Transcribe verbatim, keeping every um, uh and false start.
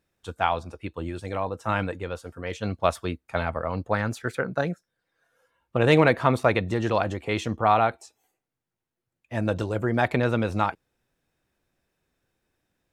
to thousands of people using it all the time that give us information. Plus we kind of have our own plans for certain things. But I think when it comes to like a digital education product and the delivery mechanism is not